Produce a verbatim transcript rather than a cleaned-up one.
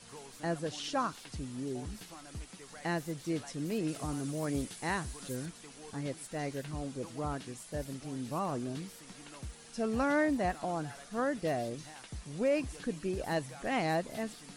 as a shock to you, as it did to me on the morning after I had staggered home with Roger's seventeen volumes, to learn that on her day, wigs could be as bad as